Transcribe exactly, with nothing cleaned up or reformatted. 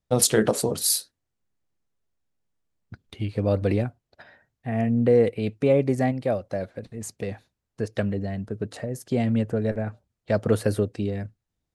State of source. ठीक है, बहुत बढ़िया। एंड एपीआई डिज़ाइन क्या होता है फिर इस पे? सिस्टम डिज़ाइन पे कुछ है इसकी अहमियत वगैरह? क्या प्रोसेस होती है?